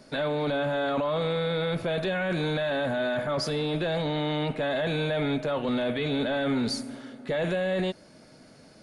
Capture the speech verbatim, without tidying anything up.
أو نهارا فجعلناها حصيدا كأن لم تغن بالأمس كذلك